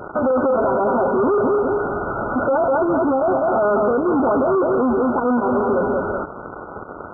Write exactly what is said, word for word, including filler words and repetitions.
So, what is here, uh, very important is time management.